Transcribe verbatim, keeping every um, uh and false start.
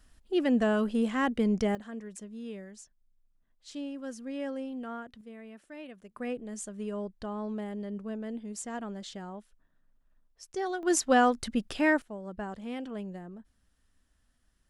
Even though he had been dead hundreds of years, she was really not very afraid of the greatness of the old doll men and women who sat on the shelf. Still, it was well to be careful about handling them.